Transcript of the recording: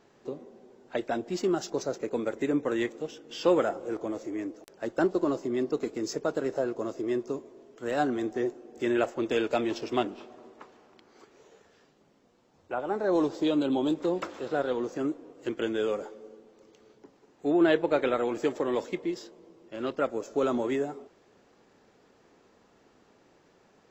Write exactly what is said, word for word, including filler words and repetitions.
Hay tantísimas cosas que convertir en proyectos, sobra el conocimiento. Hay tanto conocimiento que quien sepa aterrizar el conocimiento realmente tiene la fuente del cambio en sus manos. La gran revolución del momento es la revolución emprendedora. Hubo una época que la revolución fueron los hippies, en otra pues fue la movida.